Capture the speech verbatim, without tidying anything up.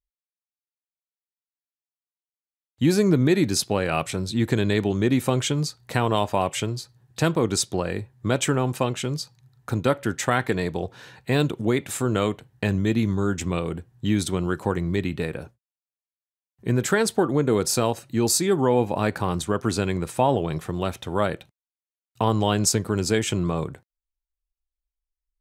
Using the MIDI display options, you can enable MIDI functions, count-off options, tempo display, metronome functions, conductor track enable, and wait for note and MIDI merge mode used when recording MIDI data. In the transport window itself, you'll see a row of icons representing the following from left to right. Online synchronization mode,